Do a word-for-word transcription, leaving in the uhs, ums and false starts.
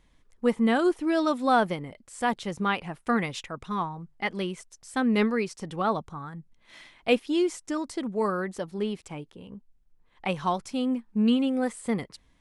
with no thrill of love in it, such as might have furnished her palm, at least some memories to dwell upon, a few stilted words of leave-taking, a halting, meaningless sentence.